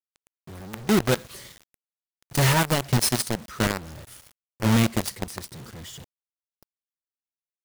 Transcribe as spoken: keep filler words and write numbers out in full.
what I'm going to do. But to have that consistent prayer life will make us consistent Christians.